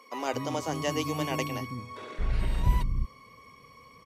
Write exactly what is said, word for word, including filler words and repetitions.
അമ്മ അടുത്ത മാസം അഞ്ചാം തീയതിക്ക് മുന്നേ അടയ്ക്കണേ.